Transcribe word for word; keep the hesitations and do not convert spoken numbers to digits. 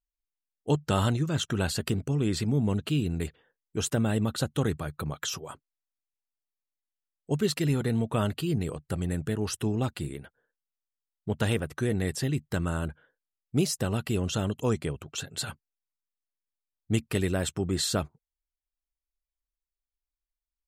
Ottaahan Jyväskylässäkin poliisi mummon kiinni, jos tämä ei maksa toripaikkamaksua. Opiskelijoiden mukaan kiinniottaminen perustuu lakiin, mutta he eivät kyenneet selittämään, mistä laki on saanut oikeutuksensa. Mikkeliläispubissa